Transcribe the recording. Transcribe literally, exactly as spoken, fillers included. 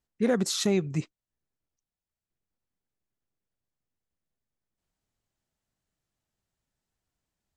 دي لعبة الشايب دي.